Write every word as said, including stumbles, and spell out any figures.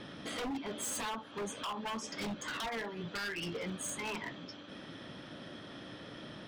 The city itself was almost entirely buried in sand.